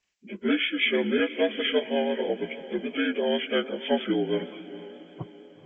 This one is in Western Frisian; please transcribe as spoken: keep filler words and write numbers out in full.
De polysje sil mear fokus hâlde op it te betiid ôfstekken fan fjurwurk.